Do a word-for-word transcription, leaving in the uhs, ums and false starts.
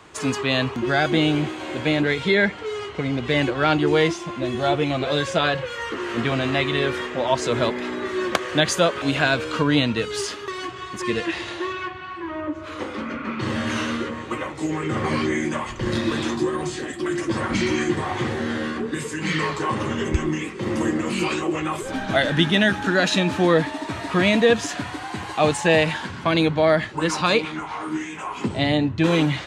Resistance band, grabbing the band right here, putting the band around your waist, and then grabbing on the other side and doing a negative will also help. Next up, we have Korean dips. Let's get it. All right, a beginner progression for Korean dips, I would say finding a bar this height and doing